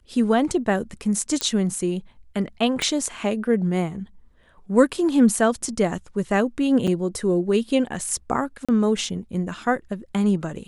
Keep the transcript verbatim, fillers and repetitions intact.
He went about the constituency an anxious, haggard man, working himself to death without being able to awaken a spark of emotion in the heart of anybody.